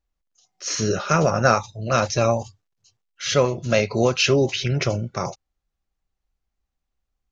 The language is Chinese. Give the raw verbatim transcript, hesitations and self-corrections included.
此哈瓦那红辣椒受美国植物品种保